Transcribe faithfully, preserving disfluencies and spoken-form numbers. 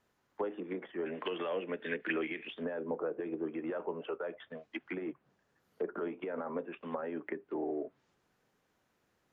που έχει δείξει ο ελληνικός λαός με την επιλογή του στη Νέα Δημοκρατία και τον Κυριάκο Μητσοτάκη στην διπλή εκλογική αναμέτρηση του Μαΐου και του